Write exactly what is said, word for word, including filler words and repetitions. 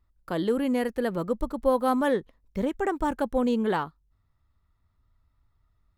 கல்லூரி நேரத்துல வகுப்புக்கு போகாமல் திரைப்படம் பார்க்க போனீங்களா?